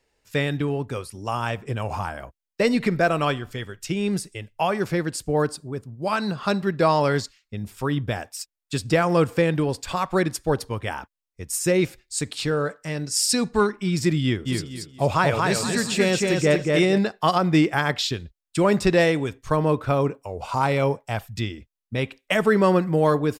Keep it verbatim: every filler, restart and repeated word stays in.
FanDuel goes live in Ohio. Then you can bet on all your favorite teams in all your favorite sports with one hundred dollars in free bets. Just download FanDuel's top-rated sportsbook app. It's safe, secure, and super easy to use. use. Ohio, Ohio, this is your chance, chance to get, to get in on the action. Join today with promo code Ohio F D. Make every moment more with